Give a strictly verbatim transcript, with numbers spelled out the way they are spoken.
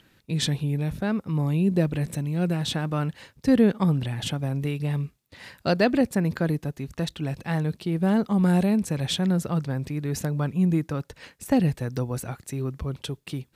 És a Hír ef em mai debreceni adásában Törő András a vendégem. A Debreceni Karitatív Testület elnökével a már rendszeresen az adventi időszakban indított Szeretett Doboz akciót bontsuk ki.